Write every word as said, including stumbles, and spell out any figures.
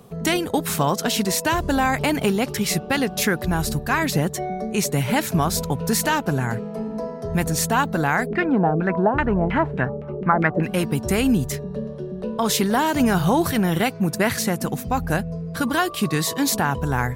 Meteen opvalt als je de stapelaar en elektrische pallettruck naast elkaar zet, is de hefmast op de stapelaar. Met een stapelaar kun je namelijk ladingen heffen, maar met een E P T niet. Als je ladingen hoog in een rek moet wegzetten of pakken, gebruik je dus een stapelaar.